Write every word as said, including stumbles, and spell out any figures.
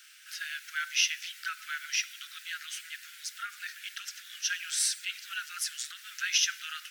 Pojawi się winda, pojawią się udogodnienia dla osób niepełnosprawnych i to w połączeniu z piękną elewacją, z nowym wejściem do ratusza